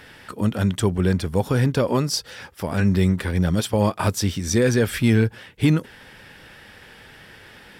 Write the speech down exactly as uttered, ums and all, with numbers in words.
und eine turbulente Woche hinter uns. Vor allen Dingen Carina Mössbauer hat sich sehr, sehr viel hin